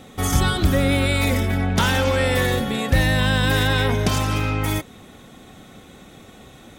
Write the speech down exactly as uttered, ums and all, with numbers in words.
Someday I will be there.